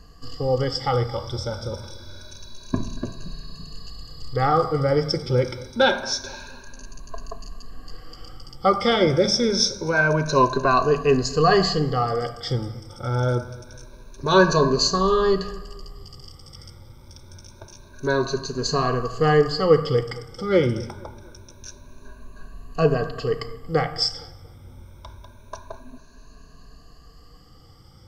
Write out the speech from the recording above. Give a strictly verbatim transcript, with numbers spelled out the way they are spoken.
for this helicopter setup. Now we're ready to click next. Okay, this is where we talk about the installation direction. Uh, mine's on the side, mounted to the side of the frame, so we click three and then click next.